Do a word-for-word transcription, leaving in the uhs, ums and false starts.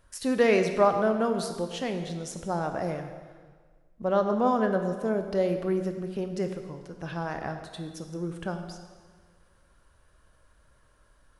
Two days brought no noticeable change in the supply of air, but on the morning of the third day breathing became difficult at the high altitudes of the rooftops.